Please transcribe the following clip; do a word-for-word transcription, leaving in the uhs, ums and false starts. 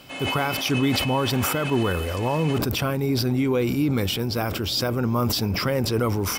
The craft should reach Mars in February, along with the Chinese and U A E missions after seven months in transit over